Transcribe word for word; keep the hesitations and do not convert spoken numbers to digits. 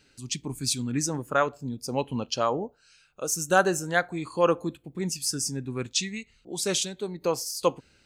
звучи професионализъм в работата ни от самото начало, създаде за някои хора, които по принцип са си недоверчиви, усещането ми то сто процента